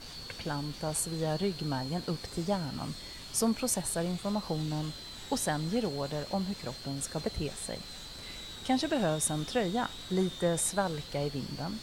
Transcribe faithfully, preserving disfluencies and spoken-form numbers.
plantas via ryggmärgen upp till hjärnan som processar informationen och sen ger order om hur kroppen ska bete sig. Kanske behövs en tröja, lite svalka i vinden